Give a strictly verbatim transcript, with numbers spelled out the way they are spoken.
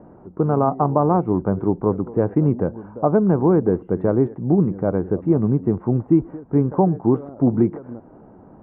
până la ambalajul pentru producția finită. Avem nevoie de specialiști buni care să fie numiți în funcții prin concurs public.